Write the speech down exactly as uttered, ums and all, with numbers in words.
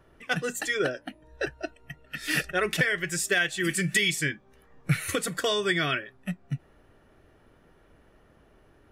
Yeah, let's do that. I don't care if it's a statue, it's indecent. Put some clothing on it.